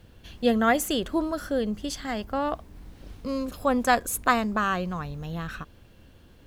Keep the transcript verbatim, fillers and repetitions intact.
อย่างน้อยสี่ทุ่มเมื่อคืนพี่ชัยก็ควรจะสแตนด์บายหน่อยไหมอะคะ